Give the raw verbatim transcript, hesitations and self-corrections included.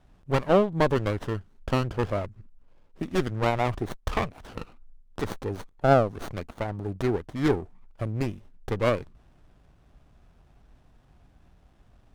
when Old Mother Nature turned her head, he even ran out his tongue at her, just as all the snake family do at you and me today.